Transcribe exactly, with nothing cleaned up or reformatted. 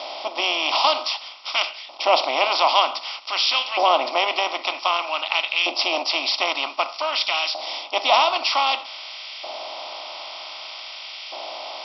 The hunt. Trust me, it is a hunt for silver linings. Maybe David can find one at A T and T Stadium. But first, guys, if you haven't tried